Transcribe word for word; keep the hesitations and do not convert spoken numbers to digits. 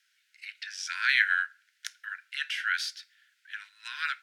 a desire or an interest in a lot of